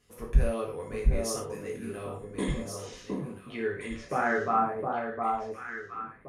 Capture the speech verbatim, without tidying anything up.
propelled, or maybe propelled, it's something that you know, or maybe it's something that, you know, you're inspired by, inspired by. Inspired by.